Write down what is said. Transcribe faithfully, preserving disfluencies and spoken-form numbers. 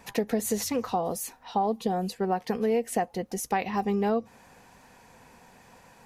After persistent calls, Hall-Jones reluctantly accepted despite having no